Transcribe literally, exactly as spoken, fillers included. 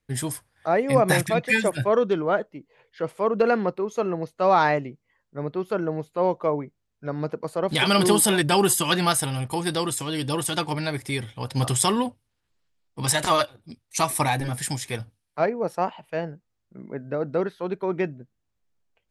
نشوف. ايوه، انت ما ينفعش هتنقذنا. تشفره دلوقتي. شفره ده لما توصل لمستوى عالي، لما توصل لمستوى قوي، لما تبقى يا صرفت عم لما توصل فلوس. للدوري السعودي مثلا، قوة الدوري السعودي، الدوري السعودي اقوى مننا بكتير، لو ما توصل له يبقى ساعتها شفر عادي، ما فيش مشكلة. ايوه صح فعلا. الد- الدوري السعودي قوي جدا.